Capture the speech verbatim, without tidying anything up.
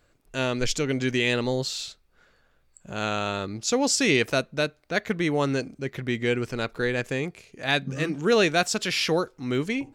Um, they're still going to do the animals. Um, so we'll see if that, that, that could be one that, that could be good with an upgrade, I think. Add, mm-hmm. And really, that's such a short movie